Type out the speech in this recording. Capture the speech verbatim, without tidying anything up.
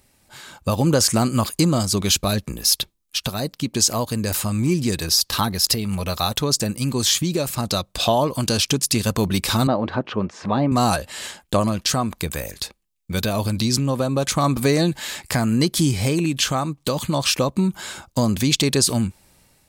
Warum das Land noch immer so gespalten ist. Streit gibt es auch in der Familie des Tagesthemenmoderators, denn Ingos Schwiegervater Paul unterstützt die Republikaner und hat schon zweimal Donald Trump gewählt. Wird er auch in diesem November Trump wählen? Kann Nikki Haley Trump doch noch stoppen? Und wie steht es um